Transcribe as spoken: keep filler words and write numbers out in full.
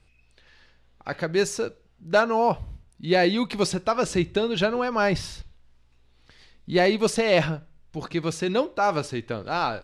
a cabeça dá nó. E aí o que você estava aceitando já não é mais. E aí você erra, porque você não estava aceitando. Ah,